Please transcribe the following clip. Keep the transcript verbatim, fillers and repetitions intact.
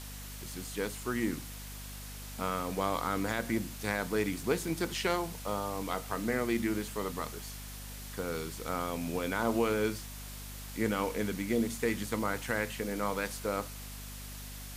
This is just for you. Uh, while I'm happy to have ladies listen to the show, um, I primarily do this for the brothers. Because um, when I was, you know, in the beginning stages of my attraction and all that stuff,